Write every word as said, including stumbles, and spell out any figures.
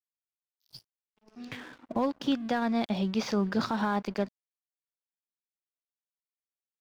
Ол киирдэҕинэ эһиги сылгы хаһаатыгар